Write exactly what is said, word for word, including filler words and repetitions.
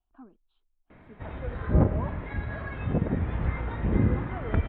courage.